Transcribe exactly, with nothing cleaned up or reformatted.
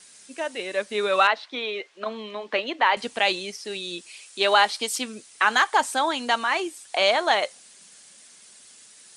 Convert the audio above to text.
Brincadeira, viu? Eu acho que não, não tem idade para isso e, e eu acho que se a natação, ainda mais ela,